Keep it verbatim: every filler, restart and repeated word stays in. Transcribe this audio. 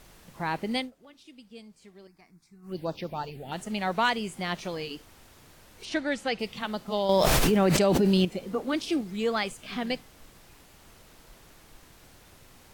crap. And then once you begin to really get in tune with what your body wants, I mean, our bodies naturally, sugar is like a chemical, you know, a dopamine, but once you realize chemical